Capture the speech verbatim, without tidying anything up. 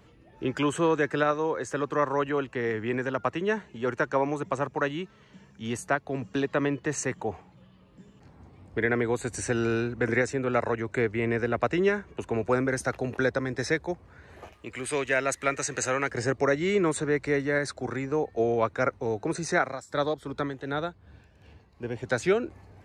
Incluso de aquel lado está el otro arroyo, el que viene de La Patiña, y ahorita acabamos de pasar por allí y está completamente seco. Miren amigos, este es el, vendría siendo el arroyo que viene de La Patiña. Pues como pueden ver está completamente seco. Incluso ya las plantas empezaron a crecer por allí. No se ve que haya escurrido o, acar o ¿cómo se dice? Arrastrado absolutamente nada de vegetación.